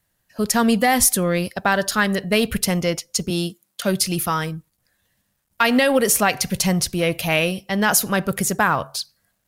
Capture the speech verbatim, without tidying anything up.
who'll tell me their story about a time that they pretended to be totally fine. I know what it's like to pretend to be okay, and that's what my book is about.